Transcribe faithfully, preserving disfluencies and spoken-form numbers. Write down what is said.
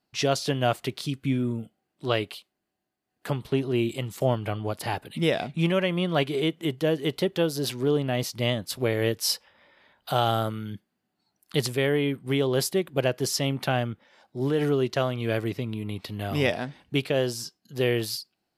just enough to keep you like completely informed on what's happening. Yeah. You know what I mean? Like it, it does, it tiptoes this really nice dance where it's, um, it's very realistic, but at the same time, literally telling you everything you need to know. Yeah. Because there's